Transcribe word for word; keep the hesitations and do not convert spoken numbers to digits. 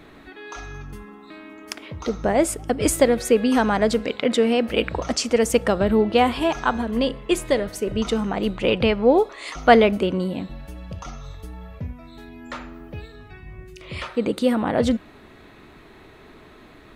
तो बस अब इस तरफ से भी हमारा जो बैटर जो है ब्रेड को अच्छी तरह से कवर हो गया है। अब हमने इस तरफ से भी जो हमारी ब्रेड है वो पलट देनी है। ये देखिए हमारा जो